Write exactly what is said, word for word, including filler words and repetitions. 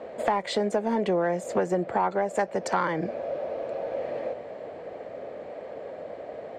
factions of Honduras was in progress at the time.